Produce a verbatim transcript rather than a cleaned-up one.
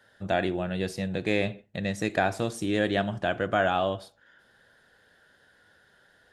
contar. Y bueno, yo siento que en ese caso sí deberíamos estar preparados